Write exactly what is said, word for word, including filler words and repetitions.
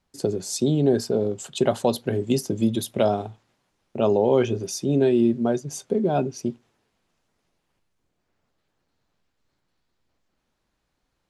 assim, né? Essa, tirar fotos para revista, vídeos para para lojas, assim, né? E mais nessa pegada, assim.